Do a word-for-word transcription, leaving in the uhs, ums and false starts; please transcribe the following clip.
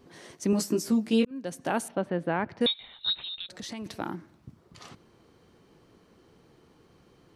Sie mussten zugeben, dass das, was er sagte, geschenkt war.